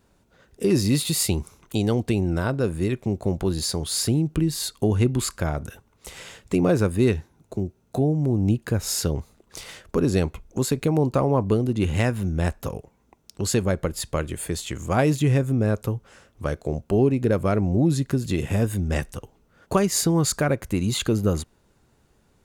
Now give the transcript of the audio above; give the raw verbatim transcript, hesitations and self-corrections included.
Existe sim, e não tem nada a ver com composição simples ou rebuscada. Tem mais a ver com comunicação. Por exemplo, você quer montar uma banda de heavy metal. Você vai participar de festivais de heavy metal, vai compor e gravar músicas de heavy metal. Quais são as características das